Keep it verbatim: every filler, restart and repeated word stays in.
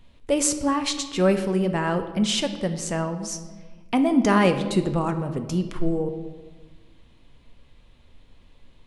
They splashed joyfully about and shook themselves, and then dived to the bottom of a deep pool.